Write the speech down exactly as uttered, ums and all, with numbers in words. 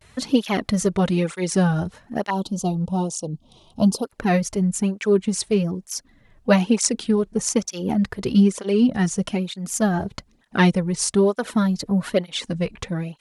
But he kept as a body of reserve about his own person, and took post in Saint George's Fields, where he secured the city and could easily, as occasion served, either restore the fight or finish the victory.